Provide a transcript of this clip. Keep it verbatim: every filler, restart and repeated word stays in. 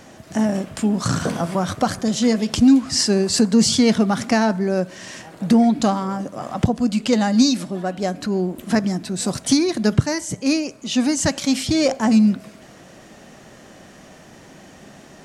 euh, pour avoir partagé avec nous ce, ce dossier remarquable dont un, à propos duquel un livre va bientôt, va bientôt sortir de presse. Et je vais sacrifier à une